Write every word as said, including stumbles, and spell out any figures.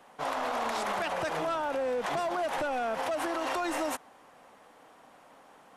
Espetacular, Pauleta, fazer o dois a zero.